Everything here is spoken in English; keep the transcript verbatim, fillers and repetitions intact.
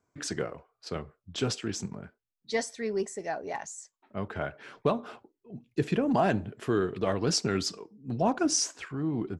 weeks ago. So just recently. Just three weeks ago, yes. Okay. Well, if you don't mind, for our listeners, walk us through